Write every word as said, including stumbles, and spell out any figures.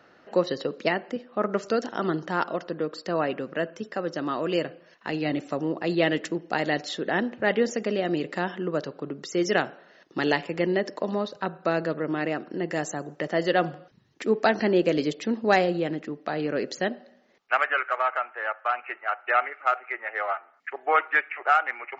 Lakkoofsa Itoophiyaatti hordoftoota amantaa Ortodoksii Tawaahidoo biratti kabajamaa ooleera. Ayyaaneffamuu ayyaana cuuphaa ilaalchisuudhaan raadiyoon sagalee Ameerikaa luba tokko dubbisee jira. Mallaaka Gannat Qomoos Abbaa Gabra Maariyaam Nagaasaa Guddataa jedhamu. Cuuphaan kan eegale jechuun waa'ee ayyaana cuuphaa yeroo ibsan. Nama jalqabaa kan ta'e abbaan keenya Addaamiif haati keenya Hewaan cubboo hojjechuudhaan